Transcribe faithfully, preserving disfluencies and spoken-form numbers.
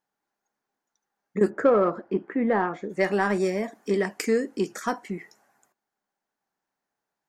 Le corps est plus large vers l'arrière et la queue est trapue.